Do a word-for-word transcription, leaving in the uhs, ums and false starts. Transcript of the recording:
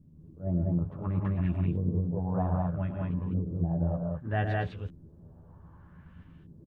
spring of twenty twenty, we're around point one, that up. That's just with